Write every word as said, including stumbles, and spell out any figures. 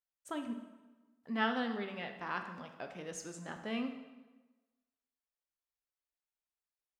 It's like, now that I'm reading it back, I'm like, okay, this was nothing.